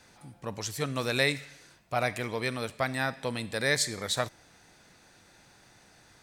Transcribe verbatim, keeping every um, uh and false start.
proposición no de ley para que el Gobierno de España tome interés y resarza